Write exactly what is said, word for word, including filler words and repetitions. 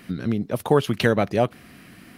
I mean, of course we care about the outcome.